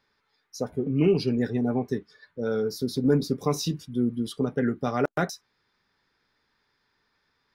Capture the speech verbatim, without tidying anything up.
C'est-à-dire que non, je n'ai rien inventé. Euh, ce, ce, même ce principe de, de ce qu'on appelle le parallaxe,